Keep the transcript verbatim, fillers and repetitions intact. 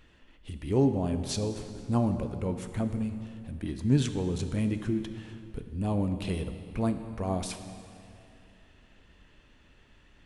He'd be all by himself, no one but the dog for company, and be as miserable as a bandicoot, but no one cared a blank brass